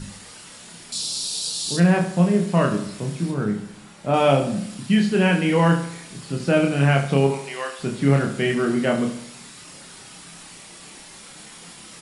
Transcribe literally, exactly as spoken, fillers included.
We're going to have plenty of targets. Don't you worry. Um, Houston at New York. It's a seven and a half total. New York's a two hundred favorite. We got